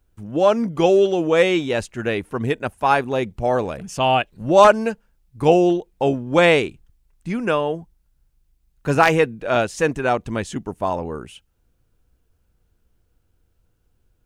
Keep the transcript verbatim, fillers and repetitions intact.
One goal away yesterday from hitting a five-leg parlay. I saw it. One goal away. Do you know? Because I had uh, sent it out to my super followers.